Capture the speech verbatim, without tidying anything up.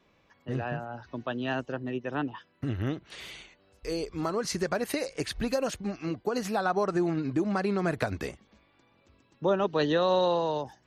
de uh-huh. la compañía transmediterránea. Uh-huh. Eh, Manuel, si te parece, explícanos cuál es la labor de un, de un marino mercante. Bueno, pues yo